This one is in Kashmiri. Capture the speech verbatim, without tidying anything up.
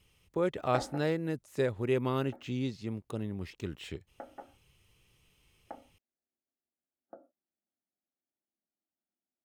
پٲٹھۍ آسنے نہٕ ژےٚ ہُریمان چیٖز یِم کٕنٕنۍ مُشکِل چھِ۔